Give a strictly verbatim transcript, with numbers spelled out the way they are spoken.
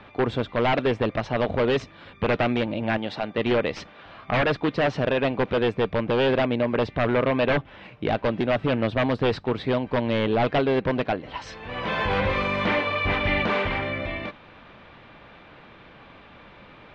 curso escolar desde el pasado jueves, pero también en años anteriores. Ahora escuchas Herrera en COPE desde Pontevedra. Mi nombre es Pablo Romero y a continuación nos vamos de excursión con el alcalde de Ponte Caldelas.